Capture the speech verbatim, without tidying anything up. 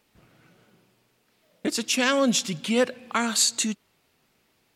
It's a challenge to get us to